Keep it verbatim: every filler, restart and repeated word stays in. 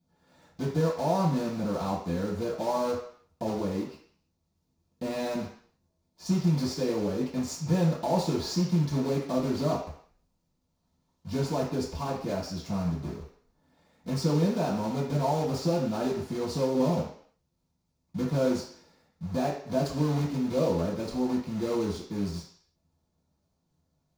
that there are men that are out there that are awake and seeking to stay awake, and then also seeking to wake others up, just like this podcast is trying to do. And so in that moment, then all of a sudden, I didn't feel so alone, because that that's where we can go, right? That's where we can go is is